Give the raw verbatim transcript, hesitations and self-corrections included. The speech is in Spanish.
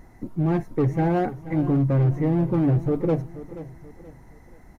más pesada en comparación con las otras